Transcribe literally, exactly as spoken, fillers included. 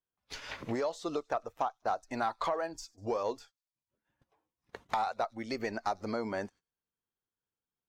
We also looked at the fact that in our current world uh, that we live in at the moment,